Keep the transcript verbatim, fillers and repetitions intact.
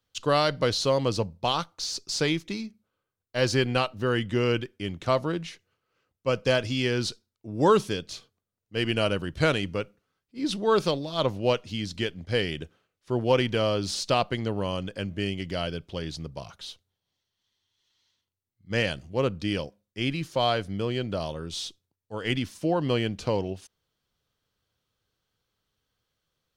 described by some as a box safety, as in not very good in coverage, but that he is worth it, maybe not every penny, but he's worth a lot of what he's getting paid for what he does, stopping the run and being a guy that plays in the box. Man, what a deal. eighty-five million dollars or eighty-four million dollars total.